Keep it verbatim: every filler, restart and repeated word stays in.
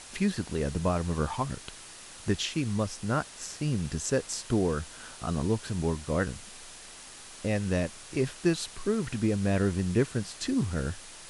confusedly at the bottom of her heart that she must not seem to set store on the Luxembourg garden, and that if this proved to be a matter of indifference to her,